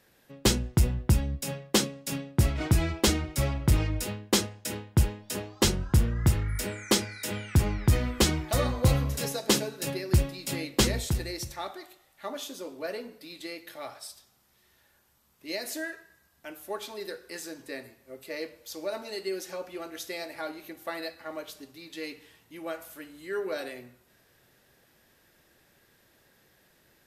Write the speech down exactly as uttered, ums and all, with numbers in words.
Today's topic, how much does a wedding D J cost? The answer, unfortunately, there isn't any, okay? So what I'm going to do is help you understand how you can find out how much the D J you want for your wedding